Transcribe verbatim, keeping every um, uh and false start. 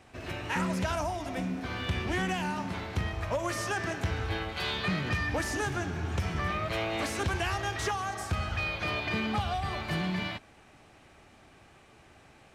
Al's got a hold of me. Weird Al. Oh, we're slipping. We're slipping. We're slipping down them charts.